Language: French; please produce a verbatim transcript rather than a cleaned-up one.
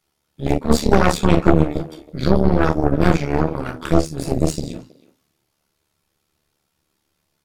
Les considérations économiques joueront un rôle majeur dans la prise de ces décisions.